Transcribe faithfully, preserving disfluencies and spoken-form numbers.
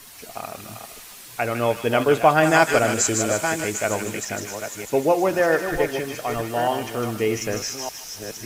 Um, I don't know if the numbers behind that, but I'm assuming that's the case. That only makes sense. But what were their predictions on a long-term basis?